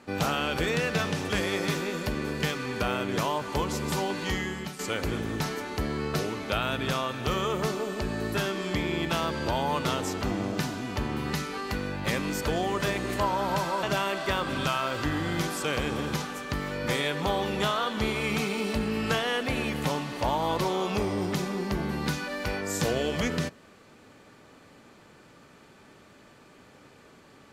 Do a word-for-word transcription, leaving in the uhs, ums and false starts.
Här är den fläcken där jag först såg ljuset och där jag nötte mina barnaskor. Än står det kvar det gamla huset med många minnen ifrån far och mor. Så mycket